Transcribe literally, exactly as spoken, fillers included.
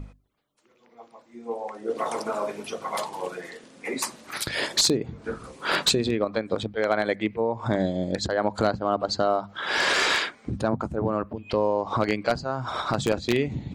Y otra jornada de mucho trabajo de Ace. Sí, sí, sí, contento. Siempre que gane el equipo, eh, sabíamos que la semana pasada tenemos que hacer bueno el punto aquí en casa, ha sido así